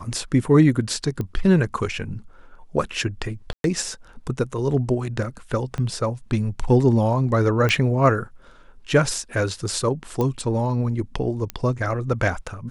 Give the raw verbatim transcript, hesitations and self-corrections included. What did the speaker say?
before you could stick a pin in a cushion what should take place, but that the little boy duck felt himself being pulled along by the rushing water, just as the soap floats along when you pull the plug out of the bathtub.